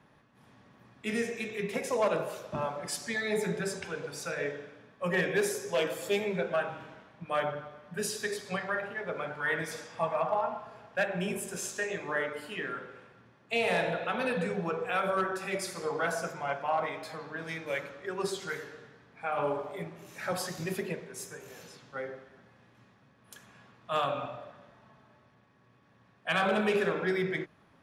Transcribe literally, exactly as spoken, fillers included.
it is it, it takes a lot of um, experience and discipline to say, okay, this like thing that my my this fixed point right here that my brain is hung up on, that needs to stay right here. And I'm going to do whatever it takes for the rest of my body to really like illustrate how in, how significant this thing is, right? Um, and I'm going to make it a really big